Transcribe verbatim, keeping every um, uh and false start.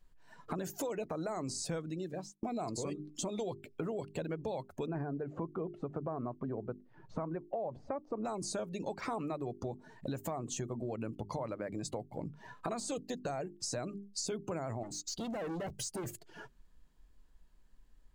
Han är före detta landshövding i Västmanland som, som låk, råkade med bakbundna händer fucka upp så förbannat på jobbet. Så han blev avsatt som landshövding och hamnade då på Elefantkyrkogården på Karlavägen i Stockholm. Han har suttit där sen, sug på det här Hans, skriv där läppstift.